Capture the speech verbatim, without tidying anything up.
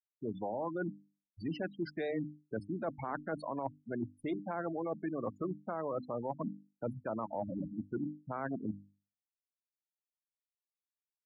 für sorgen, sicherzustellen, dass dieser Parkplatz auch noch, wenn ich zehn Tage im Urlaub bin oder fünf Tage oder zwei Wochen, dass ich danach auch in fünf Tagen und